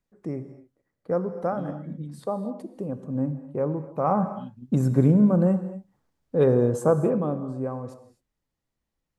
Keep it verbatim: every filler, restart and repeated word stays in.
ter, que é lutar, né? Uhum, Isso há muito tempo, né? Que é lutar, uhum. esgrima, né? É, saber manusear uma espada.